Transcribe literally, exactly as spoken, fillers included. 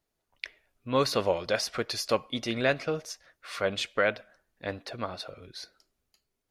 Most of all desperate to stop eating lentils, French bread, and tomatoes.